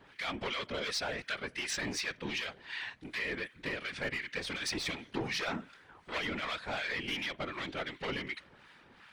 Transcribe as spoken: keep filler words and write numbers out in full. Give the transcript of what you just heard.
campo la otra vez a esta reticencia tuya de, de, de referirte, ¿es una decisión tuya o hay una bajada de línea para no entrar en polémica?